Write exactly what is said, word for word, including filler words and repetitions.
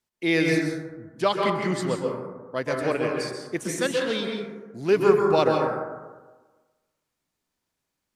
is duck and goose liver, right? That's what it is. It's essentially liver butter.